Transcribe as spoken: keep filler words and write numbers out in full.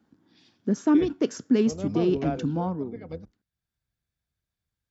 The summit takes place today and tomorrow.